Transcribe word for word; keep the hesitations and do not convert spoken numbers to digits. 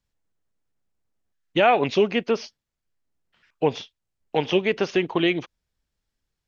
Ja, und so geht es uns, und so geht es den Kollegen